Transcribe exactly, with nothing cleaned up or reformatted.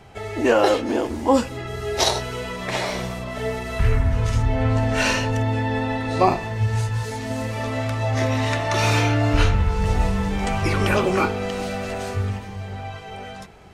Ya, mi amor. Ma. Dime algo más.